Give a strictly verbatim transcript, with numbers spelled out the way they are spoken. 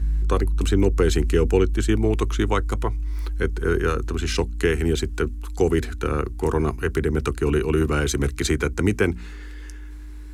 tai niin tämmöisiin nopeisiin geopoliittisiin muutoksiin vaikkapa, et, ja tämmöisiin shokkeihin, ja sitten covid, tämä koronaepidemia toki oli, oli hyvä esimerkki siitä, että miten